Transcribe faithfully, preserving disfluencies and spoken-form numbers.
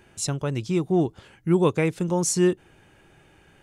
相关的业务。如果该分公司